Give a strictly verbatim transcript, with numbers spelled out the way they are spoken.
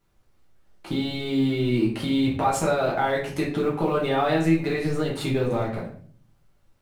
que, que passa a arquitetura colonial e as igrejas antigas lá, cara.